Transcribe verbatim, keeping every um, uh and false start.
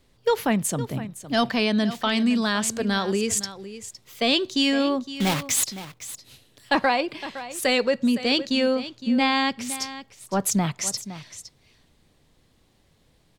You'll find something. You'll find something. Okay, and then okay, finally, and then last, finally but not last least, but not least, thank you. Thank you. Next. Next. All right? All right. Say it with me. Say thank, with you. me. thank you. Next. Next. What's next? What's next?